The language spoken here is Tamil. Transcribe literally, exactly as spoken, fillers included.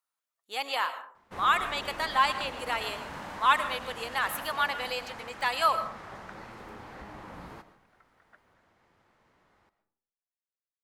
ஏன்யா மாடு மேய்க்கத்தான் லாய்க்கு என்கிறாயே, மாடு மேய்ப்பது என்ன அசிங்கமான வேலை என்று நினைத்தாயோ?